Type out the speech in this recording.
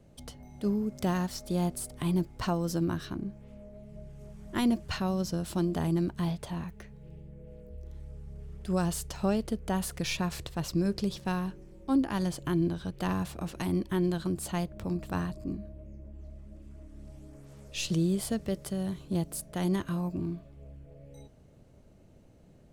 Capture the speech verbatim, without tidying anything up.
Du darfst jetzt eine Pause machen. Eine Pause von deinem Alltag. Du hast heute das geschafft, was möglich war, und alles andere darf auf einen anderen Zeitpunkt warten. Schließe bitte jetzt deine Augen.